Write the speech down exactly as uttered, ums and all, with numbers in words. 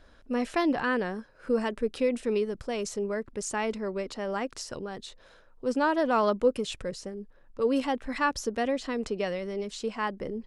My friend Anna, who had procured for me the place and work beside her which I liked so much, was not at all a bookish person, but we had perhaps a better time together than if she had been.